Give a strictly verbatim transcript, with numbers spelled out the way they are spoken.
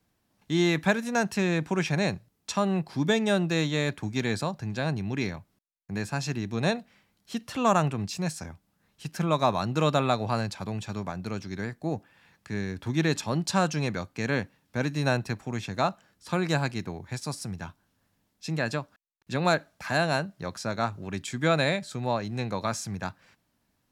이 페르디난트 포르쉐는 천구백 년대에 독일에서 등장한 인물이에요. 근데 사실 이분은 히틀러랑 좀 친했어요. 히틀러가 만들어달라고 하는 자동차도 만들어주기도 했고 그 독일의 전차 중에 몇 개를 페르디난트 포르쉐가 설계하기도 했었습니다. 신기하죠? 정말 다양한 역사가 우리 주변에 숨어 있는 것 같습니다.